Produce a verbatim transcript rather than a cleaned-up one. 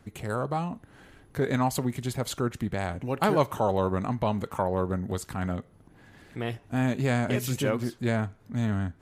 we care about. And also, we could just have Scourge be bad. What I love Karl Urban. I'm bummed that Karl Urban was kind of meh. Uh, yeah, it's just jokes. Yeah. Anyway,